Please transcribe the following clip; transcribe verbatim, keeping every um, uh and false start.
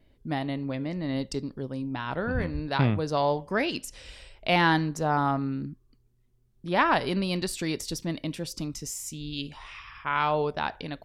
men and women, and it didn't really matter. Mm-hmm. And that mm. was all great. And um, yeah, in the industry, it's just been interesting to see how that inequality